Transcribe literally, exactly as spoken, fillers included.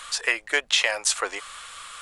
a good chance for the